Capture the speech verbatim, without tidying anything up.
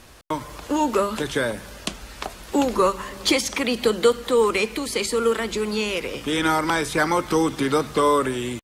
Ugo. Che c'è? Ugo, c'è scritto dottore e tu sei solo ragioniere. Pino, ormai siamo tutti dottori.